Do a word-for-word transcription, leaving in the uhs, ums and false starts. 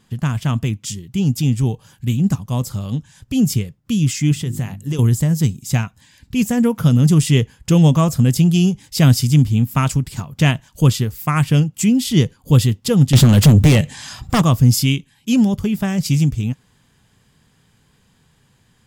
大上被指定进入领导高层，并且必须是在六十三岁以下。第三种可能就是中国高层的精英向习近平发出挑战，或是发生军事或是政治上的政变。报告分析，阴谋推翻习近平